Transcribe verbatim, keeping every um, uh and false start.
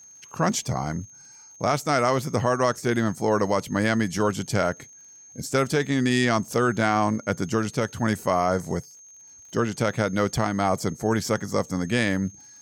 crunch time. Last night, I was at the Hard Rock Stadium in Florida watching Miami, Georgia Tech. Instead of taking a knee on third down at the Georgia Tech twenty-five, with Georgia Tech had no timeouts and forty seconds left in the game,